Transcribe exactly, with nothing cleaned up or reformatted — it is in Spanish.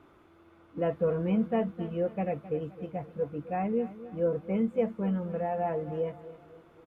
La tormenta adquirió características tropicales y Hortensia fue nombrada al día siguiente.